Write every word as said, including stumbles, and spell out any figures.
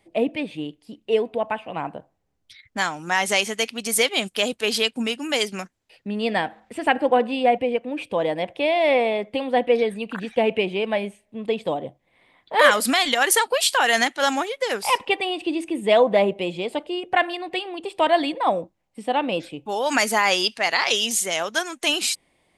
R P G que eu tô apaixonada. Não, mas aí você tem que me dizer mesmo, porque R P G é comigo mesma. Menina, você sabe que eu gosto de R P G com história, né? Porque tem uns RPGzinho que diz que é R P G, mas não tem história. Ah, os melhores são com história, né? Pelo amor de É Deus. porque tem gente que diz que Zelda é R P G, só que pra mim não tem muita história ali, não. Sinceramente. Pô, mas aí, peraí, Zelda não tem história.